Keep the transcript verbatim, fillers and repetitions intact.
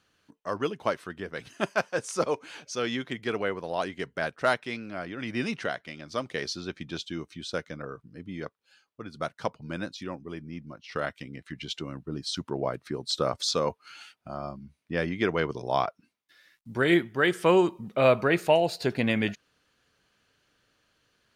are really quite forgiving. so so you could get away with a lot. You get bad tracking. Uh, you don't need any tracking in some cases if you just do a few second or maybe you have, what is about a couple minutes. You don't really need much tracking if you're just doing really super wide field stuff. So um, yeah, you get away with a lot. Brave Brave, Fo- uh, Brave Falls took an image.